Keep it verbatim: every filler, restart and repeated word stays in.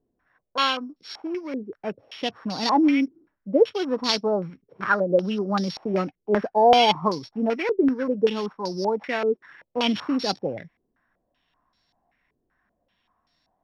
Um, she was exceptional, and I mean, this was the type of talent that we wanna see on as all hosts. You know, there have been really good hosts for award shows, and she's up there.